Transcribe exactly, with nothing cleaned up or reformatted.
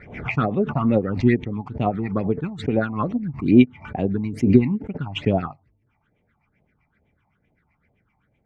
ශාව තම රජයේ ප්‍රමුඛතාවය බවට ඔස්ට්‍රේලියානු අගමැති ඇල්බනීසිගෙන් ප්‍රකාශ.